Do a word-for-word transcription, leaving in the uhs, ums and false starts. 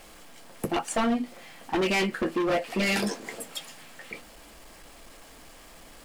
that side, and again could be wet glue.